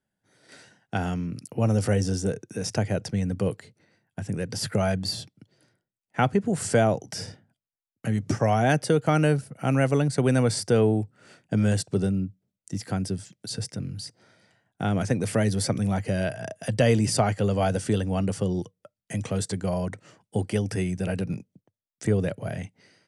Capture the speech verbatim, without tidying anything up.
Um, one of the phrases that, that stuck out to me in the book, I think that describes how people felt maybe prior to a kind of unraveling. So when they were still immersed within these kinds of systems. Um, I think the phrase was something like a, a daily cycle of either feeling wonderful and close to God or guilty that I didn't feel that way.